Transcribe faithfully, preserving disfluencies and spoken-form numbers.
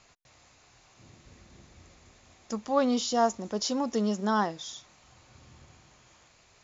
тупой несчастный почему ты не знаешь